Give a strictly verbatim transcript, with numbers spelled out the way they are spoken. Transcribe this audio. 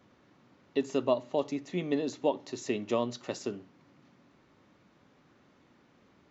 it's about forty three minutes' walk to Saint John's Crescent.